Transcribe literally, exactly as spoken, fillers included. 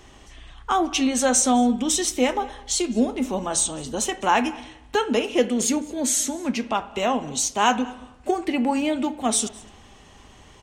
A utilização do sistema, segundo informações da CEPLAG, também reduziu o consumo de papel no estado, contribuindo com a